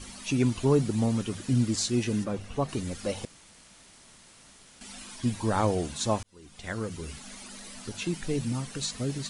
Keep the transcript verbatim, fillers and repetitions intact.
She employed the moment of indecision by plucking at the hair. He growled softly, terribly, but she paid not the slightest